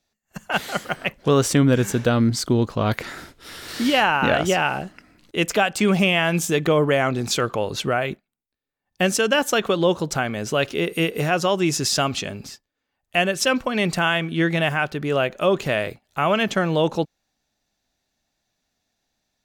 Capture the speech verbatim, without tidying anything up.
Right. We'll assume that it's a dumb school clock. Yeah, yes. yeah. It's got two hands that go around in circles, right? And so that's like what local time is. Like it, it has all these assumptions. And at some point in time, you're going to have to be like, okay, I want to turn local